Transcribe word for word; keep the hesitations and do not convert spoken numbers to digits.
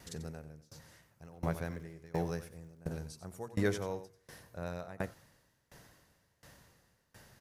in the Netherlands, and all my family, they all live in the Netherlands. I'm forty years old. Uh, I